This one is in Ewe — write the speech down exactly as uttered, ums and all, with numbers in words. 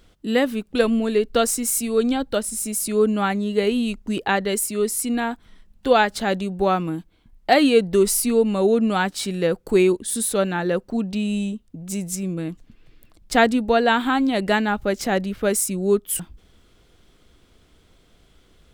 Levi kple Mole tɔsisiwo nye tɔsisi siwo nɔ anyi ɣeyiɣi kpui aɖe siwo sina toa tsaɖiboa me, eye do siwo me wonoa tsi le koe susɔna le kuɖiɣi didi me. Tsaɖibɔ la hã nye Ghana ƒe tsaɖiƒe si wotu.